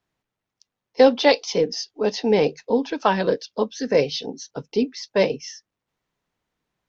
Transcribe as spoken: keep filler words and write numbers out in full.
The objectives were to make ultraviolet observations of deep space.